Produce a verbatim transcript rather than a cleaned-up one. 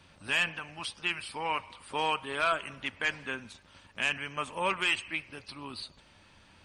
than the Muslims fought for their independence. And we must always speak the truth.